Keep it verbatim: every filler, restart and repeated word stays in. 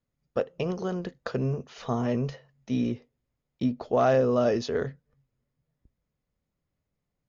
But England couldn't find the equaliser.